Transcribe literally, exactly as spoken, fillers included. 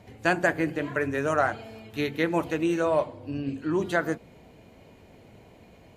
tanta gente emprendedora que, que hemos tenido mmm, luchas de